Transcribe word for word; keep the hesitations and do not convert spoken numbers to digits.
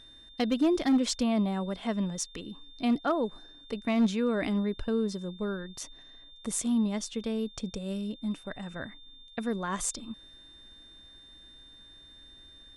I begin to understand now what heaven must be, and oh, the grandeur and repose of the words, the same yesterday, today, and forever, everlasting.